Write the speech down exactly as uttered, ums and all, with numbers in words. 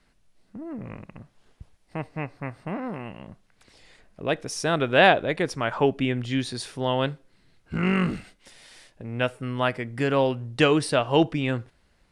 Hmm. I like the sound of that. That gets my hopium juices flowing. Hmm. And nothing like a good old dose of hopium.